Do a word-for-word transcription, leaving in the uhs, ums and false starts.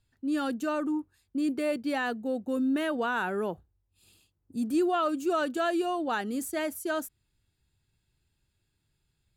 Ní Ọjọ́rú ní déédé agogo mẹ́wàá àárọ̀, ìdíwọ́ ojú ọjọ́ yóò wà ní Celsius